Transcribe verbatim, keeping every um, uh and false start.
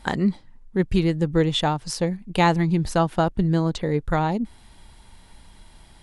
"Done," repeated the British officer, gathering himself up in military pride.